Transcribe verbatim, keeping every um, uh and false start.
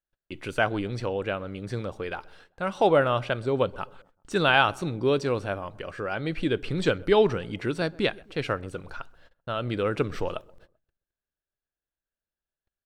只在乎赢球这样的明星的回答。但是后边呢，詹姆斯又问他，近来啊，字母哥接受采访表示 M V P 的评选标准一直在变，这事儿你怎么看？那恩比德是这么说的